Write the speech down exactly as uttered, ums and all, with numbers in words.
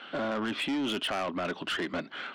uh, refuse a child medical treatment.